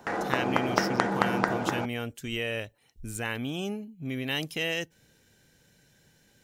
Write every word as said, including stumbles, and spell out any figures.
تمرین رو شروع کنن، پا میشن میان توی زمین، میبینن که